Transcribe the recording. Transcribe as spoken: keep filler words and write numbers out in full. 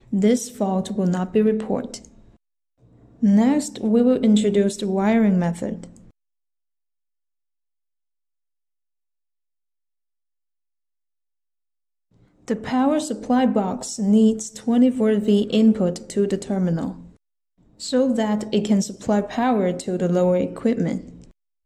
This fault will not be reported. Next, we will introduce the wiring method. The power supply box needs twenty-four volt input to the terminal, so that it can supply power to the lower equipment.